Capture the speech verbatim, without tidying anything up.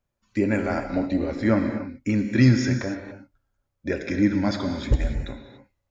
tiene la motivación intrínseca de adquirir más conocimiento.